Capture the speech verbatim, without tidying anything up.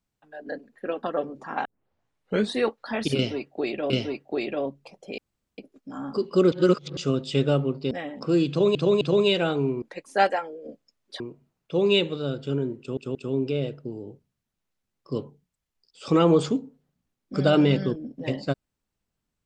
하면은 그런 다 수욕할 수도 예, 있고 이러도 예. 있고 이렇게 돼 있구나. 그, 그렇, 그렇죠. 제가 볼 때 네. 거의 동해, 동해, 동해랑 백사장 동해보다 저는 조, 조, 좋은 게 그, 그 소나무 숲? 그 다음에 음, 그 네. 백사